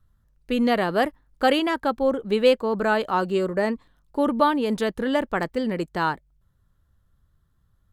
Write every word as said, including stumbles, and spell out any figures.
பின்னர் அவர் கரீனா கபூர், விவேக் ஓபராய் ஆகியோருடன் குர்பான் என்ற த்ரில்லர் படத்தில் நடித்தார்.